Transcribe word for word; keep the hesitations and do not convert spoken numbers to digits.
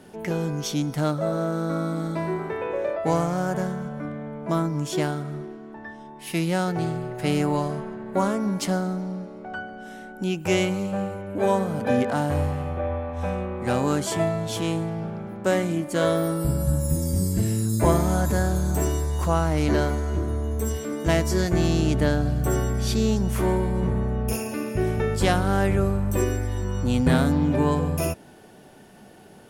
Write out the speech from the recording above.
更心疼我的梦想，需要你陪我完成。你给我的爱让我信心倍增，我的快乐来自你的幸福。假如你难过